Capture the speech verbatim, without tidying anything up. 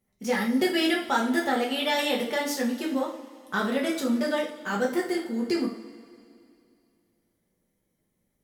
രണ്ടുപേരും പന്ത് തലകീഴായി എടുക്കാൻ ശ്രമിക്കുമ്പോൾ അവരുടെ ചുണ്ടുകൾ അബദ്ധത്തിൽ കൂട്ടിമുട്ടും.